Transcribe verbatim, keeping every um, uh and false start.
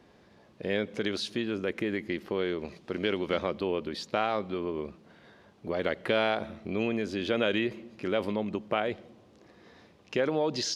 entre os filhos daquele que foi o primeiro governador do estado, Guairacá, Nunes e Janari, que leva o nome do pai, que era um